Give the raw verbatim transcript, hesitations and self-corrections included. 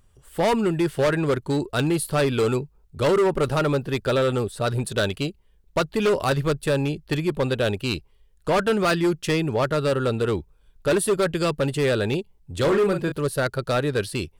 form నుండి foreign వరకు అన్ని స్థాయిల్లోనూ గౌరవ ప్రధానమంత్రి కలలను సాధించడానికి, పత్తిలో ఆధిపత్యాన్ని తిరిగి పొందడానికి కాటన్ వాల్యూ చైన్ వాటాదారులందరూ కలిసికట్టుగా పనిచేయాలని జౌళి మంత్రిత్వ శాఖ కార్యదర్శి